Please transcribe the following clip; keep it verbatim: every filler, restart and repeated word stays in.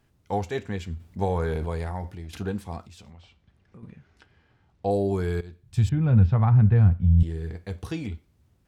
Aarhus Statsgymnasium, hvor, øh, hvor jeg blev student fra i sommer. Okay. Og øh, til synligheden så var han der i øh, april